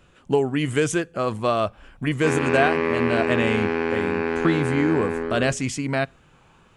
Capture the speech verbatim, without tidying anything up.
little revisit of uh, revisit of that and, uh, and a, a preview of an S E C match.